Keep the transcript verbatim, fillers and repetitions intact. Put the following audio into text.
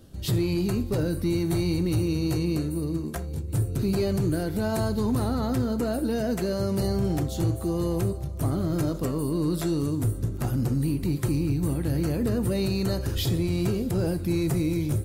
ಶ್ರೀಪತಿವಿ ನೀವು ಎನ್ನರಾದು ಮಾ బలగమెంచుకో మా పోజు అన్నిటికీ ఒడయడవైన శ్రీపతివి